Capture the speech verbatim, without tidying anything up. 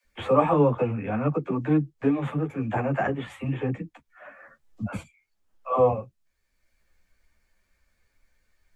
بصراحة هو كان يعني أنا كنت بتضغط دايما في فترة الامتحانات عادي في السنين اللي فاتت. بس اه